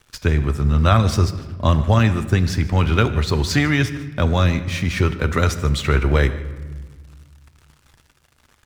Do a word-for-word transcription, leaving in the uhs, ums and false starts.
stay with an analysis on why the things he pointed out were so serious and why she should address them straight away.